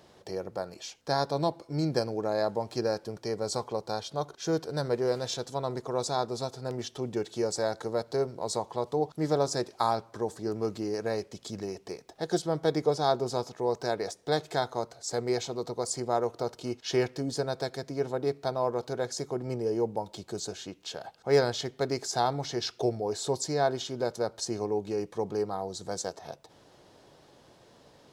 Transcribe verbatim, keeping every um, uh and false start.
térben is. Tehát a nap minden órájában ki lehetünk téve zaklatásnak, sőt nem egy olyan eset van, amikor az áldozat nem is tudja, hogy ki az elkövető, a zaklató, mivel az egy álprofil mögé rejti kilétét. Eközben pedig az áldozatról terjeszt pletykákat, személyes adatokat szivárogtat ki, sértő üzeneteket ír, vagy éppen arra törekszik, hogy minél jobban kiközösítse. A jelenség pedig számos és komoly szociális, illetve pszichológiai problémához vezethet.